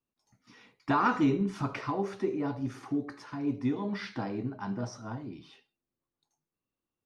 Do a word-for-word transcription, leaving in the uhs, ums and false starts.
Darin verkaufte er die Vogtei Dirmstein an das Reich.